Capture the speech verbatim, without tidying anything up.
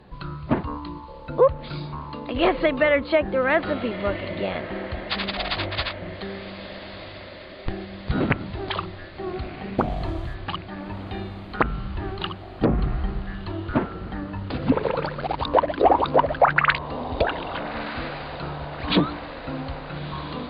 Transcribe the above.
Oops. I guess I better check the recipe book again.